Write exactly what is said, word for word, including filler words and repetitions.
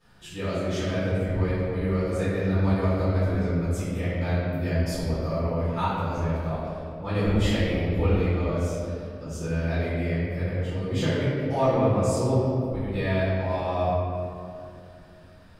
És ugye azért is emeltet ki, hogy, hogy ő az egyetlen magyar tag, mert ezekben a cikkekben ugye szólt arról, hogy hát azért a magyar újságíró kolléga az, az eléggé érdekes módon viselkedik. Arról van szó, hogy ugye a